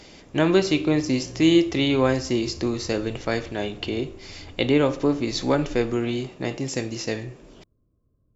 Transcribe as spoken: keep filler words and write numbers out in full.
Number sequence IS T three one six two seven five nine K and Date of birth IS one February nineteen seventy seven